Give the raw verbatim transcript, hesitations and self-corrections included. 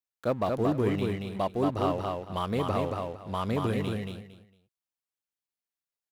का बापोल भयणी, बापोल भाव, मामे भाव, मामे भयणी।